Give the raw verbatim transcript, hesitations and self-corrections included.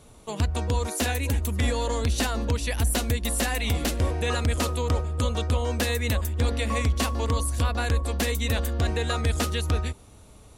حتی بارو سری تو بیارایشم باشه اصلا بگی سری دلم میخواد تو رو تند و تند ببینم یا که هی چپ و راست خبر تو بگیرم من دلم میخواد جسمت